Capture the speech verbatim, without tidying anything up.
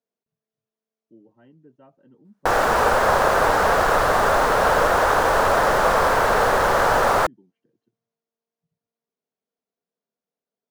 Ohain besaß eine umfangreiche Verfügung stellte.